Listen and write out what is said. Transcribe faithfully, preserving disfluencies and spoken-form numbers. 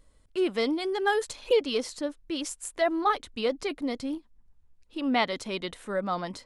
Even in the most hideous of beasts there might be a dignity. He meditated for a moment.